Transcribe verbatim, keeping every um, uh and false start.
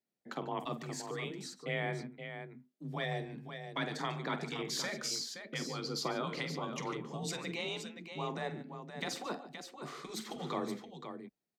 come off of these screens. And and when when by the time we got to game six, it was just like, okay, well, Jordan Poole's in the game. Well then, well then, guess what? Guess what? Who's pool guarding? Pool guarding?